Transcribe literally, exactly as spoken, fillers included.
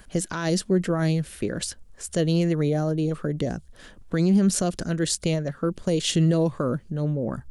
His eyes were dry and fierce, studying the reality of her death, bringing himself to understand that her place should know her no more.